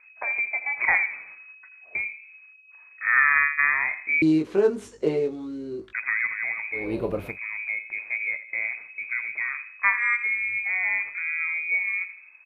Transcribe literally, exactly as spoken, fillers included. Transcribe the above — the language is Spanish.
Y Friends, eh, ubico perfecto.